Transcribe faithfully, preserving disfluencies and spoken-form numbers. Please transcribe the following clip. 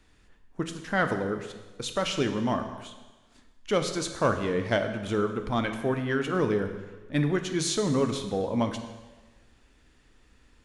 which the traveller especially remarks, just as Cartier had observed upon it forty years earlier, and which is so noticeable amongst